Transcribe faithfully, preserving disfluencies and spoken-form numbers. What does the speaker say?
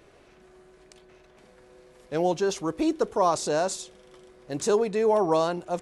And we'll just repeat the process until we do our run of